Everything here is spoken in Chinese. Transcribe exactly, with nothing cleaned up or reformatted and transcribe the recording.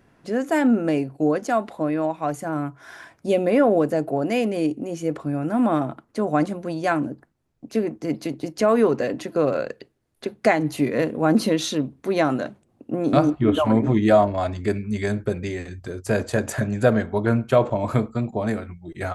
觉得在美国交朋友好像也没有我在国内那那些朋友那么就完全不一样的，这个这这这交友的这个这个感觉完全是不一样的。你你啊，有什么不一样吗？你跟你跟本地的在在在你在美国跟交朋友跟跟国内有什么不一样？